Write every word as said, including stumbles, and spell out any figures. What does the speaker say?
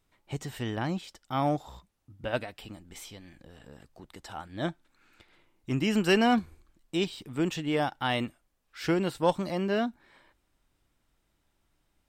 hätte vielleicht auch Burger King ein bisschen äh, gut getan, ne? In diesem Sinne, ich wünsche dir ein schönes Wochenende.